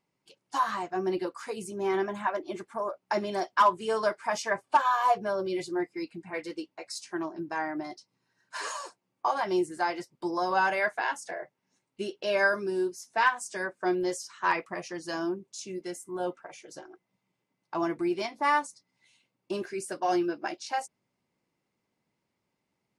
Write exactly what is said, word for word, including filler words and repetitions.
Okay, five, I'm going to go crazy, man. I'm going to have an intrapolar, I mean, an alveolar pressure of five millimeters of mercury compared to the external environment. All that means is I just blow out air faster. The air moves faster from this high pressure zone to this low pressure zone. I want to breathe in fast, increase the volume of my chest.